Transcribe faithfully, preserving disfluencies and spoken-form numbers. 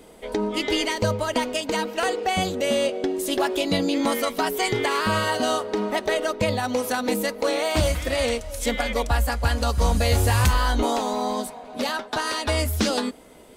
Inspirado por aquella flor verde, sigo aquí en el mismo sofá sentado. Espero que la musa me secuestre. Siempre algo pasa cuando conversamos. Y apareció